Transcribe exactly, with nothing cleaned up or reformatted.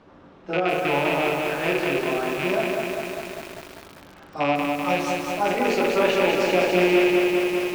that I draw as the headline here. Um, I, I think it's a threshold setting.